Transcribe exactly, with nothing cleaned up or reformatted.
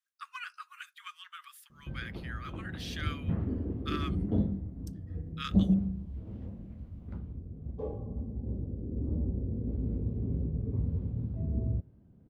I want to I want to do a little bit of a throwback here. I wanted to show um, uh, a